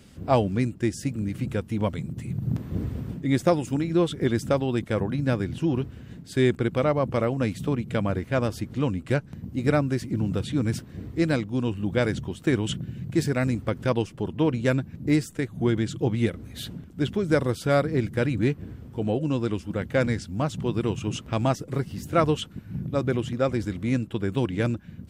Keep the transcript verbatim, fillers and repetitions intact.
aumente significativamente. En Estados Unidos, el estado de Carolina del Sur se preparaba para una histórica marejada ciclónica y grandes inundaciones en algunos lugares costeros que serán impactados por Dorian este jueves o viernes. Después de arrasar el Caribe como uno de los huracanes más poderosos jamás registrados, las velocidades del viento de Dorian